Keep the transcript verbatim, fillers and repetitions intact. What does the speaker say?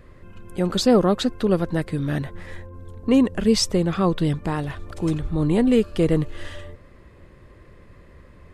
jonka seuraukset tulevat näkymään niin risteinä hautojen päällä kuin monien liikkeiden